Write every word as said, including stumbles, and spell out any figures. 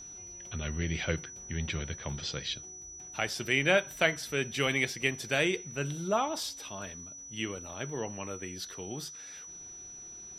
and I really hope you enjoy the conversation. Hi, Sabina. Thanks for joining us again today. The last time you and I were on one of these calls,